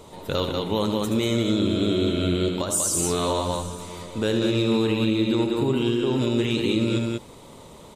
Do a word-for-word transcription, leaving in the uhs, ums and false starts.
فرت من قسورة بل يريد كل امرئ